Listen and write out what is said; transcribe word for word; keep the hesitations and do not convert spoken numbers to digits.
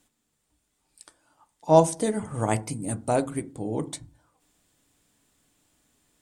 After writing a bug report,